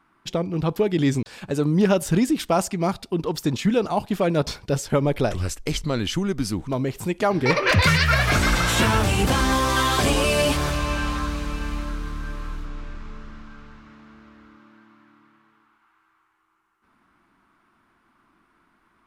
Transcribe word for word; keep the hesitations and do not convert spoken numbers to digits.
gestanden und habe vorgelesen. Also mir hat es riesig Spaß gemacht und ob es den Schülern auch gefallen hat, das hören wir gleich. Du hast echt mal eine Schule besucht. Man möchte es nicht glauben, gell?